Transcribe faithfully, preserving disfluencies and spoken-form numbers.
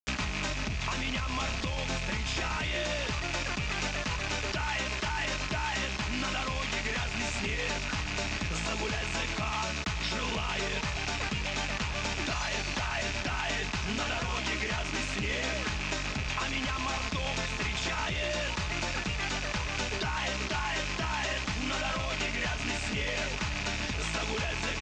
А меня мордом встречает. Тает, тает, тает на дороге грязный снег. Загулять закат желает. Тает, тает, тает на дороге грязный снег. А меня мордом встречает. Тает, тает, тает на дороге грязный снег. Загулять закат